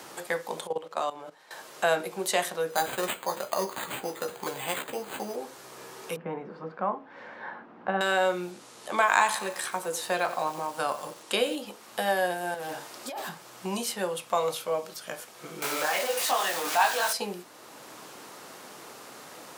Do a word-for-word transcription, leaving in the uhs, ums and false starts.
een keer op controle komen. Um, ik moet zeggen dat ik bij veel sporten ook het gevoel heb dat ik mijn hechting voel. Ik weet niet of dat kan. Um, maar eigenlijk gaat het verder allemaal wel oké. Okay. Uh, ja, niet zo heel spannend voor wat betreft mij. Ik zal even mijn buik laten zien.